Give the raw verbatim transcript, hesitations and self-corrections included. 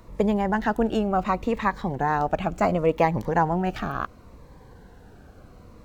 เป็นยังไงบ้างคะคุณอิงมาพักที่พักของเราประทับใจในบริการของพวกเราบ้างไหมคะ